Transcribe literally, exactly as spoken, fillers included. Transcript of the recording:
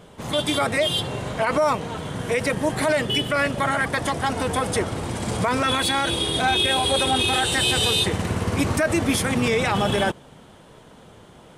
প্রতিবাদে এবং এই যে বুরখালেন টিপ্লায়ন করার একটা চক্রান্ত চলছে, বাংলা ভাষার কে অবদমন করার চেষ্টা চলছে ইত্যাদি বিষয় নিয়েই আমাদের